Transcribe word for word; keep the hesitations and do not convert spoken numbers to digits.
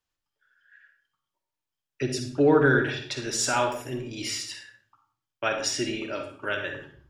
It's bordered to the south and east by the city of Bremen.